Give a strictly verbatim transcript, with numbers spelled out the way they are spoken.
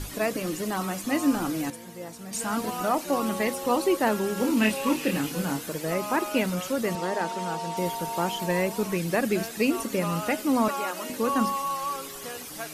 Raidījums zināmais nezināmajās studijās. Mēs Sandra Kropa un pēc klausītāju lūgumu mēs turpinām runāt par vēja parkiem, un šodien vairāk runāsim tieši par pašu vēja turbīnu darbības principiem un tehnoloģijām, un, protams,